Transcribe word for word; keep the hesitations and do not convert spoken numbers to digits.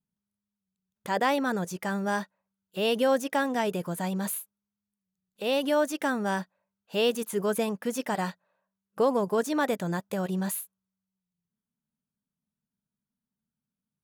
ただいまの時間は営業時間外でございます。営業時間は平日午前くじから午後ごじまでとなっております。